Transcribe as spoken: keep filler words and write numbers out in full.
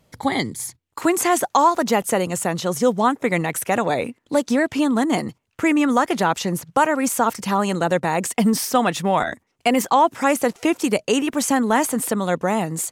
Quince. Quince has all the jet-setting essentials you'll want for your next getaway, like European linen, premium luggage options, buttery soft Italian leather bags, and so much more. And is all priced at fifty to eighty percent less than similar brands.